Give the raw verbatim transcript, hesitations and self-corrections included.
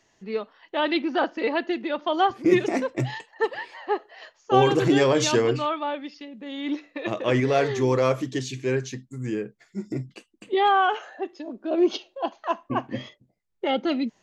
diyor. Ya ne güzel seyahat ediyor falan diyor. Sonra Oradan diyor yavaş yavaş. Normal bir şey değil. Ayılar coğrafi keşiflere çıktı diye. Ya çok komik. Ya tabii